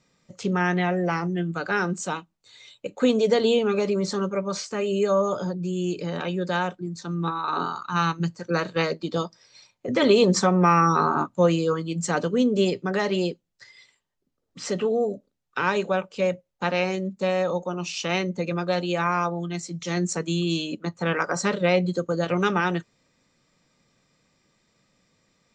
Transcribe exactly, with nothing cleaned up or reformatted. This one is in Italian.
Settimane all'anno in vacanza. E quindi da lì magari mi sono proposta io eh, di eh, aiutarli, insomma, a metterla a reddito. E da lì, insomma, poi ho iniziato. Quindi magari se tu hai qualche parente o conoscente che magari ha un'esigenza di mettere la casa a reddito, puoi dare una mano.